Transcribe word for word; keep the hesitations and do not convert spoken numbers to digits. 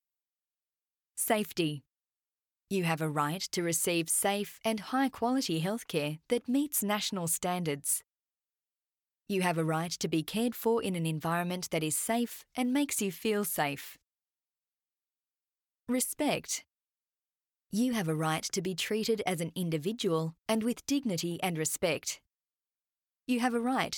Safety. You have a right to receive safe and high-quality healthcare that meets national standards. You have a right to be cared for in an environment that is safe and makes you feel safe. Respect. You have a right to be treated as an individual and with dignity and respect. You have a right